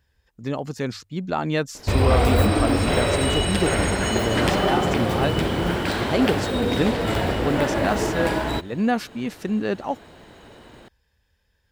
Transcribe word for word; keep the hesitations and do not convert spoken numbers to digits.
den offiziellen Spielplan jetzt zur W M-Qualifikation zur U dreiunddreißig, die wir das erste Mal eingezogen sind. Und das erste Länderspiel findet auch